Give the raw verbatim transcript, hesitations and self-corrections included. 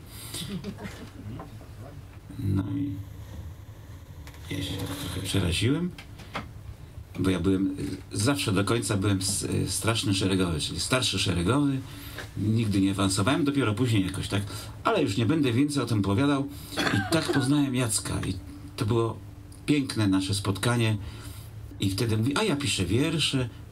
No i ja się trochę przeraziłem, bo ja byłem, zawsze do końca byłem straszny szeregowy, czyli starszy szeregowy, nigdy nie awansowałem, dopiero później jakoś tak, ale już nie będę więcej o tym opowiadał. I tak poznałem Jacka i to było piękne nasze spotkanie i wtedy mówi, a ja piszę wiersze.